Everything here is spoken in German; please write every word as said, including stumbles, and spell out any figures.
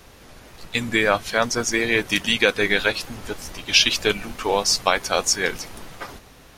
In der Fernsehserie "Die Liga der Gerechten" wird die Geschichte Luthors weitererzählt.